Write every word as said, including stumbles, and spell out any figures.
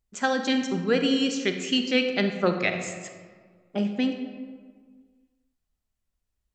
Intelligent, witty, strategic, and focused. I think